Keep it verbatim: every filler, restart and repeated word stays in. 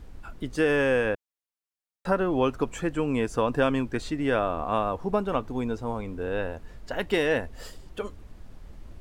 이제 카타르 월드컵 최종 예선 대한민국 대 시리아 아, 후반전 앞두고 있는 상황인데 짧게 좀